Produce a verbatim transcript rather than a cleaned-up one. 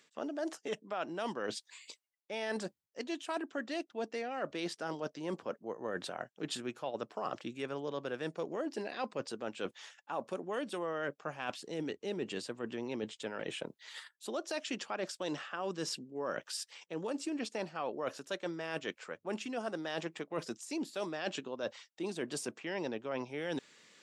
fundamentally about numbers. And it did try to predict what they are based on what the input w- words are, which is we call the prompt. You give it a little bit of input words and it outputs a bunch of output words or perhaps im- images if we're doing image generation. So let's actually try to explain how this works. And once you understand how it works, it's like a magic trick. Once you know how the magic trick works, it seems so magical that things are disappearing and they're going here and